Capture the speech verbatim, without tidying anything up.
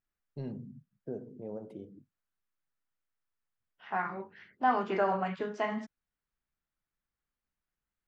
嗯，是没有问题。好，那我觉得我们就这样